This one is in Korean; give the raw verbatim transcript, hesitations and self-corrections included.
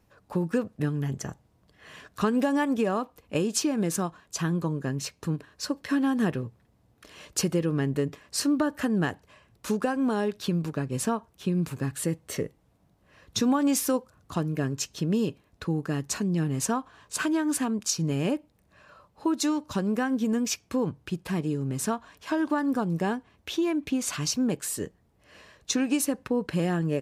고급 명란젓, 건강한 기업 에이치엠에서 장건강식품 속 편한 하루, 제대로 만든 순박한 맛 부각마을 김부각에서 김부각 세트, 주머니 속 건강지킴이 도가천년에서 산양삼 진액, 호주 건강기능식품 비타리움에서 혈관건강 피엠피 사십 맥스, 줄기세포 배양액